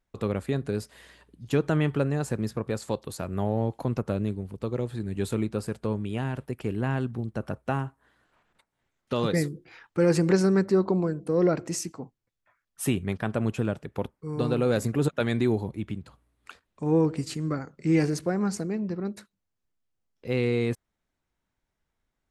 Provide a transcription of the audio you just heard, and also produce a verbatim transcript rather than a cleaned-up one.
fotografía, entonces yo también planeo hacer mis propias fotos, o sea, no contratar a ningún fotógrafo, sino yo solito hacer todo mi arte, que el álbum, ta, ta, ta, todo Ok, eso. pero siempre estás metido como en todo lo artístico. Sí, me encanta mucho el arte, por donde lo Ok, veas, incluso también dibujo y pinto. oh, qué chimba. ¿Y haces poemas también, de pronto? Eh,